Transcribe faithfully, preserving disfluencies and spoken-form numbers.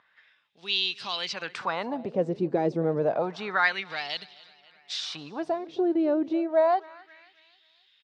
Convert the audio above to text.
We call each other Twin because if you guys remember the O G Riley Red, she was actually the O G Red.